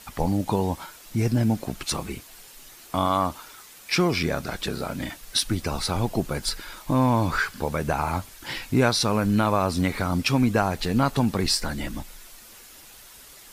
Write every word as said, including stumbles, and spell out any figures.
a ponúkol jednému kupcovi. A čo žiadate za ne? Spýtal sa ho kupec. Och, povedá, ja sa len na vás nechám, čo mi dáte, na tom pristanem.